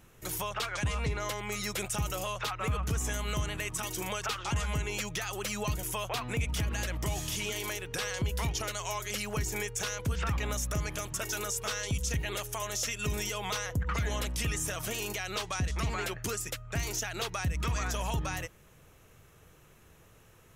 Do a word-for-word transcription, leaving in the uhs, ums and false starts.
Got that Nina on me, you can talk to her. Nigga pussy, I'm knowing that they talk too much. All that money you got, what are you walking for? Nigga capped out and broke, he ain't made a dime. He keep trying to argue, he wasting his time. Put dick in her stomach, I'm touching her spine. You checking her phone and shit, losing your mind. He wanna kill himself, he ain't got nobody. These nigga pussy, they ain't shot nobody. Go at your whole body.